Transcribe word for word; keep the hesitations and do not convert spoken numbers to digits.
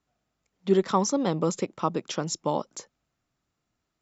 do the council members take public transport